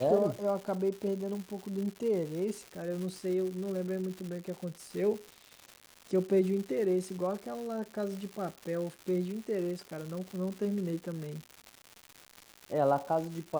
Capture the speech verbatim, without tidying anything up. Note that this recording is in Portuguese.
Eu, eu acabei perdendo um pouco do interesse, cara. Eu não sei, eu não lembro muito bem o que aconteceu. Que eu perdi o interesse, igual aquela lá, Casa de Papel. Eu perdi o interesse, cara. Não, não terminei também. É, La Casa de Papel.